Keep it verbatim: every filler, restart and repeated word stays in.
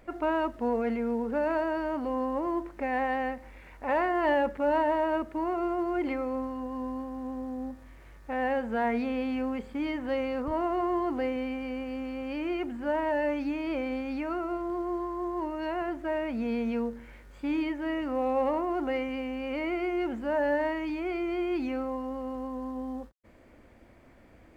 По полю голубка, а по полю за ею сизый голубь, за ею, за ею сизый голубь, за ею.